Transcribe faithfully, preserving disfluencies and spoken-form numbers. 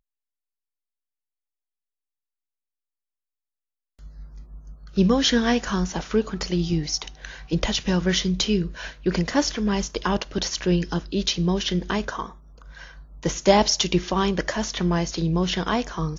Emotion icons are frequently used. In TouchPail version two, you can customize the output string of each emotion icon. The steps to define the customized emotion icons